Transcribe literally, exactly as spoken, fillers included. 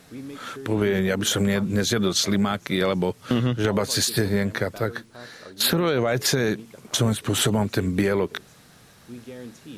povie, ja by som ne, nezjedol slimáky alebo uh-huh. žabacie stehienka, tak syrové vajce svojím spôsobom ten bielok